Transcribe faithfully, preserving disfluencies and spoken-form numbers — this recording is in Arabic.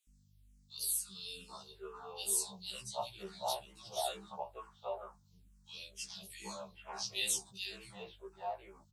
ومش عارف ايه، مش عارف ايه، يسكت يعني